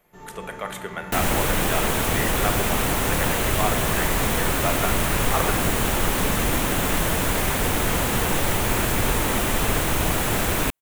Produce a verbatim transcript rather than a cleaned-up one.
kaksituhattakaksikymmentä potentiaalisesti läpumassa tekemäkin arvioinnin ylipäätään arvioinnin.